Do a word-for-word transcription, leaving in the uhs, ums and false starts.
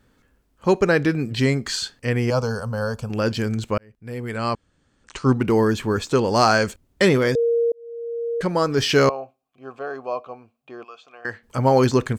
Hoping I didn't jinx any other American legends by naming off troubadours who are still alive. Anyways, come on the show. You're very welcome, dear listener. I'm always looking